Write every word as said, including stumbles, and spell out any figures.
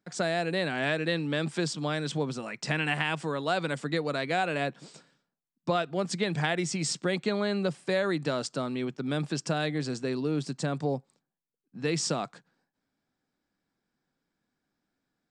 I added in. I added in Memphis minus, what was it, like ten and a half or eleven? I forget what I got it at. But once again, Patty C sprinkling the fairy dust on me with the Memphis Tigers as they lose to Temple. They suck.